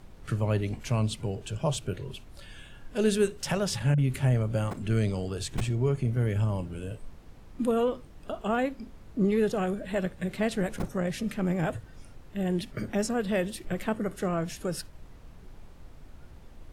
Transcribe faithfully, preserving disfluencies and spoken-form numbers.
providing transport to hospitals. Elizabeth, tell us how you came about doing all this, because you're working very hard with it. Well, I knew that I had a, a cataract operation coming up, and as I'd had a couple of drives with